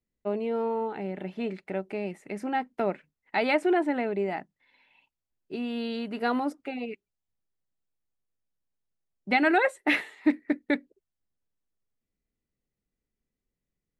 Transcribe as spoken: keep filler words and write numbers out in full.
Antonio eh, Regil, creo que es, es un actor, allá es una celebridad. Y digamos que ya no lo es.